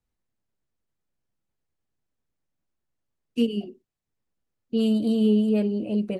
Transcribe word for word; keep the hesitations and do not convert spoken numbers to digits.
Sí. Y, y el, el